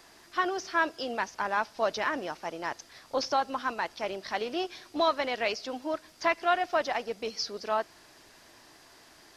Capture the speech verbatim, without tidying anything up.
هنوز هم این مسئله فاجعه می‌آفریند. استاد محمد کریم خلیلی معاون رئیس جمهور تکرار فاجعه بهسود را